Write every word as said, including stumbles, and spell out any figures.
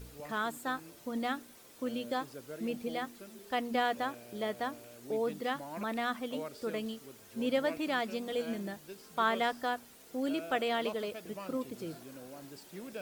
ഖാസ, ഹുന, കുലിക, മിഥില, കൻഡാത, ലത, ഓദ്ര, മനാഹലി തുടങ്ങി നിരവധി രാജ്യങ്ങളിൽ നിന്ന് പാലാക്കാർ കൂലിപ്പടയാളികളെ റിക്രൂട്ട് ചെയ്തു.